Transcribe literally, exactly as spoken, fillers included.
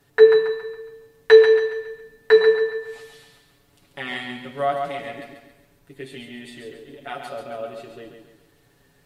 And the right hand, because you use your, your outside mallet as your lead